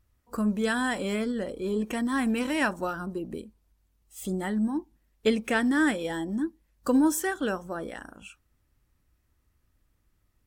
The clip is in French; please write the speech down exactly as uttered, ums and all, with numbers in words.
combien elle et Elkana aimeraient avoir un bébé. Finalement, Elkana et Anne commencèrent leur voyage.